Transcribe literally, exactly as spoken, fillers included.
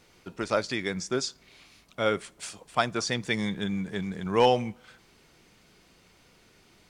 precisely against this. Uh, find the same thing in, in, in Rome.